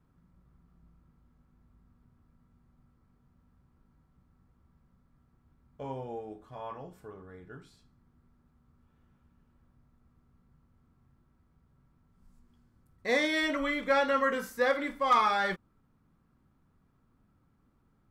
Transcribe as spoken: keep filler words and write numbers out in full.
O'Connell for the Raiders. And we've got number to seventy-five.